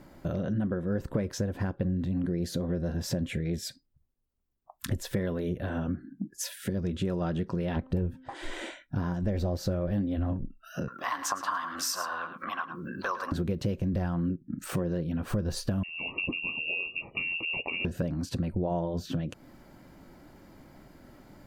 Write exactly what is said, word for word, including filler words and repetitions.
a number of earthquakes that have happened in Greece over the centuries. It's fairly um, it's fairly geologically active. Uh, there's also, and you know, uh, and sometimes uh, you know, buildings would get taken down for the you know for the stone things to make walls to make.